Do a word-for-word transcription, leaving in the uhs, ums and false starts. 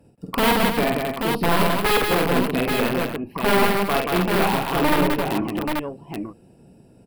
The cause effect is not presentation caused by interaction with abdominal hemorrhage.